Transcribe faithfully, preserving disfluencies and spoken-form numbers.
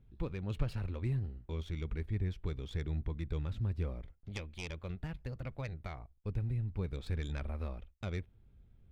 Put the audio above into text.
Podemos pasarlo bien. O si lo prefieres, puedo ser un poquito más mayor. Yo quiero contarte otro cuento. O también puedo ser el narrador. A ver...